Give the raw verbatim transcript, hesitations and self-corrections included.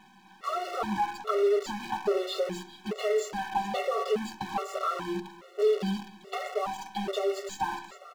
Contact on military operations depends on decades across the Army, Navy, Air Force, and Joint Staff.